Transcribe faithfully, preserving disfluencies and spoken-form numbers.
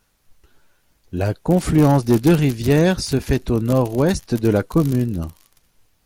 La confluence des deux rivières se fait au nord-ouest de la commune.